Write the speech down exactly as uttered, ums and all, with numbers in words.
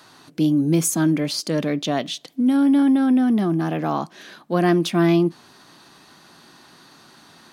being misunderstood or judged. No, no, no, no, no, not at all. What I'm trying